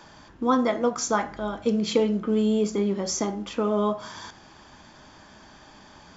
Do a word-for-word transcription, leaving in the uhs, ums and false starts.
one that looks like uh ancient Greece then you have central